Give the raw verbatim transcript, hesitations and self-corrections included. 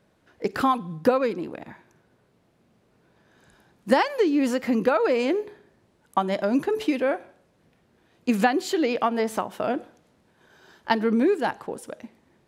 It can't go anywhere. Then the user can go in on their own computer, eventually on their cell phone, and remove that causeway.